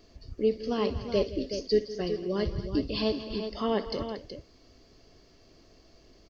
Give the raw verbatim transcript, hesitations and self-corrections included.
replied that it stood by what it had imparted.